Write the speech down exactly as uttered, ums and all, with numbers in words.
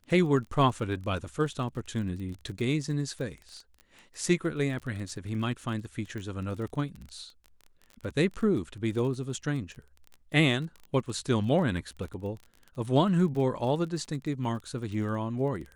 Hayward profited by the first opportunity to gaze in his face, secretly apprehensive he might find the features of another acquaintance. But they proved to be those of a stranger, and, what was still more inexplicable, of one who bore all the distinctive marks of a Huron warrior.